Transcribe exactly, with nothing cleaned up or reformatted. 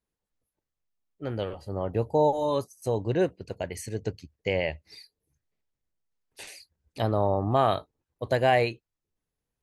なんだろう、その旅行、そう、グループとかでするときって、あの、まあ、お互い